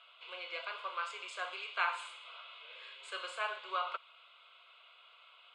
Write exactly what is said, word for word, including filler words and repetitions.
menyediakan formasi disabilitas sebesar dua persen